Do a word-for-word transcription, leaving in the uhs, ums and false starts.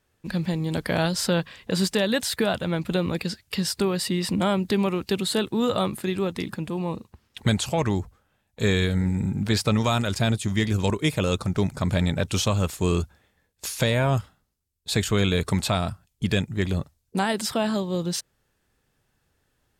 kampagnen at gøre, så jeg synes, det er lidt skørt, at man på den måde kan, kan stå og sige sådan, nå, det, må du, det er du selv ude om, fordi du har delt kondomer ud. Men tror du, øh, hvis der nu var en alternativ virkelighed, hvor du ikke har lavet kondomkampagnen, at du så havde fået færre seksuelle kommentarer i den virkelighed? Nej, det tror jeg havde været det.